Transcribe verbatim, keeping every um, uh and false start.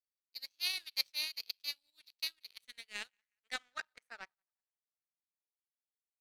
ina heewi defeede e kewuuji kewɗi e Sénégal ngam waɗde sarak